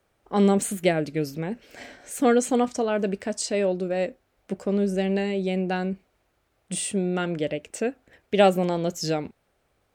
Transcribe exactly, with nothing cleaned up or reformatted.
anlamsız geldi gözüme. Sonra son haftalarda birkaç şey oldu ve bu konu üzerine yeniden düşünmem gerekti. Birazdan anlatacağım.